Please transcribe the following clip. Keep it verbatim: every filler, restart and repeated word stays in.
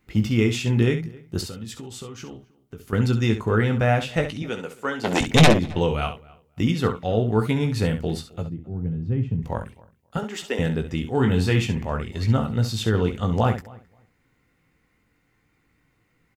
P T A Shindig, the Sunday School Social, the Friends of the Aquarium Bash, heck, even the Friends of the Indies Blowout. These are all working examples of the organization party. Understand that the organization party is not necessarily unlike